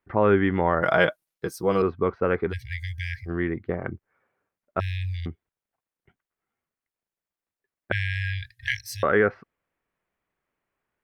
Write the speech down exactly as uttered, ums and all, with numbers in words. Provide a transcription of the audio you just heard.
Probably be more. I it's one of those books that I could definitely go back and read again. Um and, yeah, so I guess